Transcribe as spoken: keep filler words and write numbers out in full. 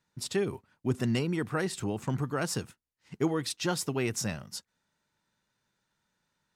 too, with the Name Your Price tool from Progressive. It works just the way it sounds.